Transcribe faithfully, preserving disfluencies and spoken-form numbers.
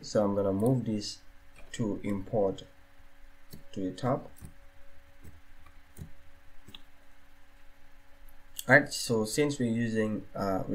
So I'm gonna move this to import to the top. Alright, so since we're using uh,